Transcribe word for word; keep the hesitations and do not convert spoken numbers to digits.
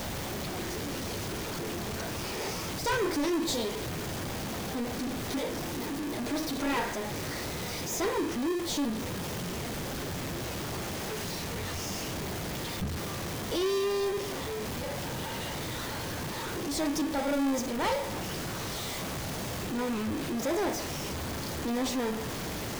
Сам ключи. Просто правда. Сам ключи. И... Чтобы типа попробуем не сбивать. Нам вот это вот. Мне нужно